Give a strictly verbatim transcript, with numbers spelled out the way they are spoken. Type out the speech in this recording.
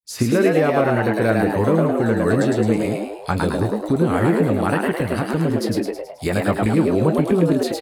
சில்லறை வியாபாரம் நடக்கிற அந்த குடோனுக்குள்ள நுழைஞ்சதுமே அங்க வெப்புன்னு அழுகின மரக்கட்டை நாத்தம் அடிச்சது. எனக்கு அப்படியே ஓமட்டிட்டு வந்துருச்சு.